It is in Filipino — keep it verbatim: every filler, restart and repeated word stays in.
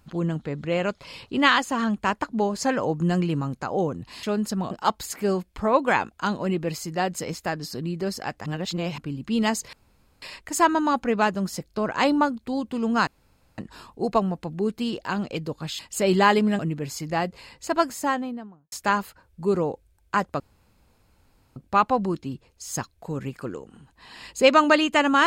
ng Pebrero at inaasahang tatakbo sa loob ng limang taon. Sa mga upskill program ang Universidad sa Estados Unidos at ang Universidad ng Pilipinas kasama mga pribadong sektor ay magtutulungan upang mapabuti ang edukasyon sa ilalim ng universidad sa pagsanay ng mga staff, guro at pagpapabuti sa curriculum. Sa ibang balita naman,